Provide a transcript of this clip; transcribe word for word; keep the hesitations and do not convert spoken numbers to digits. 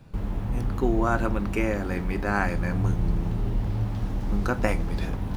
งั้นกูว่าถ้ามันแก้อะไรไม่ได้นะมึงมึงก็แต่งไปเถอะ